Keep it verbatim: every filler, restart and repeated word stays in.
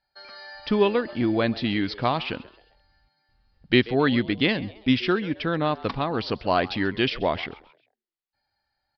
To alert you when to use caution. Before you begin, be sure you turn off the power supply to your dishwasher.